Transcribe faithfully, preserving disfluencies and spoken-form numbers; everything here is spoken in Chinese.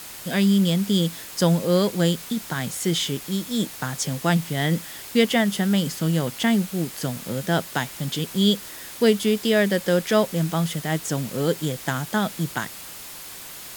二零二一年底总额为一百四十一亿八千万元，约占全美所有债务总额的百分之一。位居第二的德州联邦学贷总额也达到一百